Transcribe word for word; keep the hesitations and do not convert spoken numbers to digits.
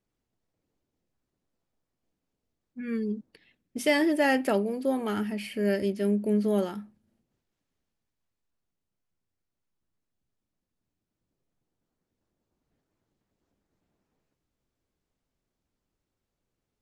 嗯，你现在是在找工作吗？还是已经工作了？